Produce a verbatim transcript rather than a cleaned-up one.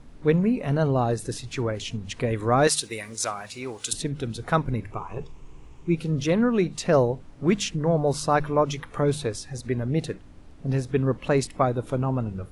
When we analyze the situation which gave rise to the anxiety or to symptoms accompanied by it, we can generally tell which normal psychologic process has been omitted and has been replaced by the phenomenon of